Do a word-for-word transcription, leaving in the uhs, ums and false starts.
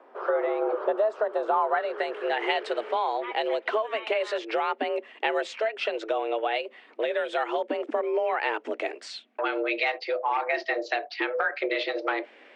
The district is already thinking ahead to the fall, and with COVID cases dropping and restrictions going away, leaders are hoping for more applicants. When we get to August and September, conditions might